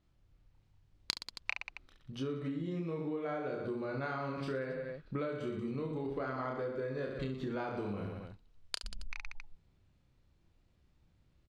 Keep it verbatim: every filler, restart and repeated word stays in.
Dzogbui nogo la le dome na ŋutsɔe kple dzogbui nogo ƒe amadede nye pinki la dome.